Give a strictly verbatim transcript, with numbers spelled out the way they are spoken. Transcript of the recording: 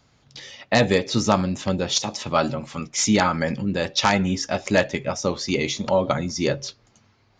Er wird zusammen von der Stadtverwaltung von Xiamen und der Chinese Athletic Association organisiert.